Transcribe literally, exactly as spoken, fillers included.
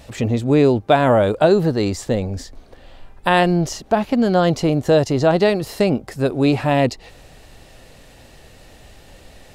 his wheeled barrow over these things. And back in the nineteen thirties, I don't think that we had